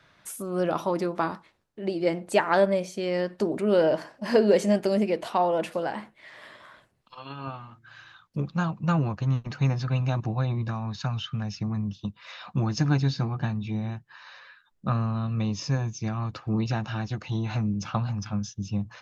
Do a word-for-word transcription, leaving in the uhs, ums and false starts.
丝，然后就把里边夹的那些堵住的恶心的东西给掏了出来。啊，我那那我给你推的这个应该不会遇到上述那些问题。我这个就是我感觉，嗯、每次只要涂一下它就可以很长很长时间。